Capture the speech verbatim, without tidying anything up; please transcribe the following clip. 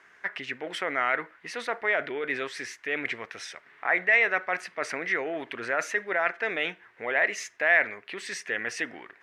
de Bolsonaro e seus apoiadores ao sistema de votação. A ideia da participação de outros é assegurar também um olhar externo que o sistema é seguro.